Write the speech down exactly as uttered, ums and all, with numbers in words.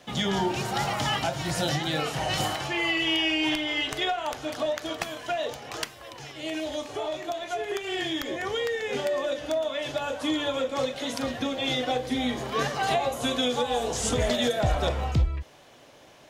Duo, actrice ingénieuse. Figure, ce trente-deux fait. Et le record est battu. Et oui, le record est battu. Le record de Christophe Donnet est battu. trente-deux vingt, Sophie Duhart.